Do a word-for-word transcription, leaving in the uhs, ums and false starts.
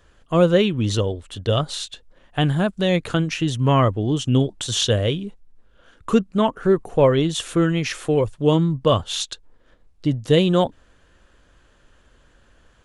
Are they resolved to dust, and have their country's marbles naught to say? Could not her quarries furnish forth one bust, did they not